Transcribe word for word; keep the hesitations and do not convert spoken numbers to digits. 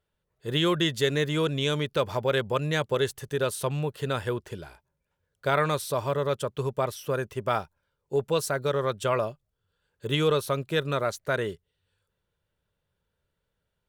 Rio de Janeiro ନିୟମିତ ଭାବରେ ବନ୍ୟା ପରିସ୍ଥିତିର ସମ୍ମୁଖୀନ ହେଉଥିଲା, କାରଣ ସହରର ଚତୁଃପାର୍ଶ୍ୱରେ ଥିବା ଉପସାଗରର ଜଳ ରିଓର ସଂକୀର୍ଣ୍ଣ ରାସ୍ତାରେ